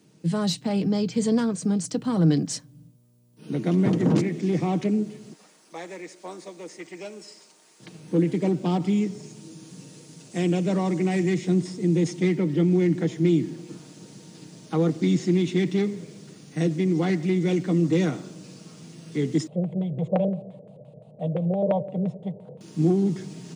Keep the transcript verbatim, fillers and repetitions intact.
Vajpayee made his announcements to Parliament. The government is greatly heartened by the response of the citizens, political parties, and other organizations in the state of Jammu and Kashmir. Our peace initiative has been widely welcomed there. A distinctly different and a more optimistic mood